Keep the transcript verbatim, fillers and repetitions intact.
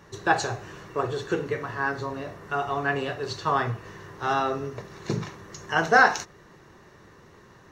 It's better, but I just couldn't get my hands on it uh, on any at this time. Um, and that